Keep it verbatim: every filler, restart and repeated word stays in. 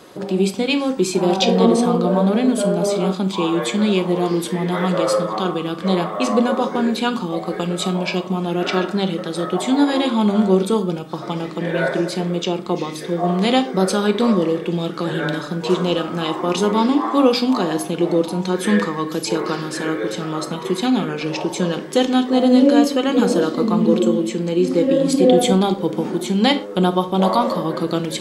Ակտիվիստների որպեսզի վերջիններս հանգամանորեն ուսումնասիրեն խնդրի էությունը և դրա լուծմանը հանգեցնող տարբերակները, իսկ բնապահպանության քաղաքականության մշակման առաջարկներ հետազոտությունը վեր է հանում գործող բնապահպանական օրենսդրության մեջ առկա բաց թողումները, բացահայտում ոլորտում առկա հիմնախնդիրները, նաև պարզաբանում որոշում կայացնելու գործընթացում քաղաքացիական հասարակության մասնակցության անհրաժեշտությունը։ Ձեռնարկները ներկայացվել են հասարակական գործողություններից դեպի ինստիտուցիոնալ փոփոխություններ, բնապահպանական քաղաքականության